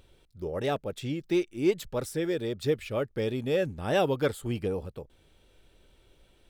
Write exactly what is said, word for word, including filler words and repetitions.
દોડ્યા પછી તે એ જ પરસેવે રેબઝેબ શર્ટ પહેરીને નાહ્યા વગર સૂઈ ગયો હતો.